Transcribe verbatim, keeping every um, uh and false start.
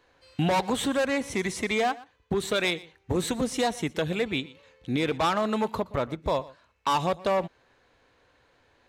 ମଗୁସୁରରେ ସିରିସିରିଆ ପୁଷରେ ଭୁସୁଭୁସିଆ ଶୀତ ହେଲେ ବି ନିର୍ବାଣ ଉନ୍ମୁଖ ପ୍ରଦୀପ ଆହତ